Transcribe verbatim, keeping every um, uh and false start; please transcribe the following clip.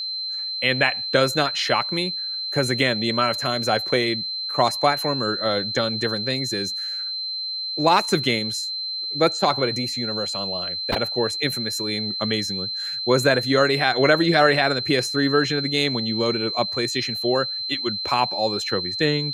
And that does not shock me because, again, the amount of times I've played cross-platform or uh, done different things is lots of games. Let's talk about a D C Universe Online. That, of course, infamously and amazingly, was that if you already had whatever you already had in the P S three version of the game, when you loaded up PlayStation four, it would pop all those trophies. Ding,